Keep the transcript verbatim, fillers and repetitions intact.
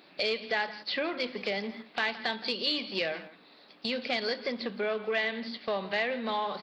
If that's too difficult, find something easier. You can listen to programs from very more